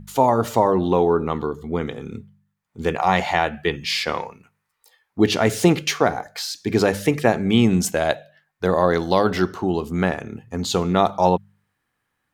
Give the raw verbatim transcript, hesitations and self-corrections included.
far, far lower number of women than I had been shown, which I think tracks, because I think that means that there are a larger pool of men. And so not all of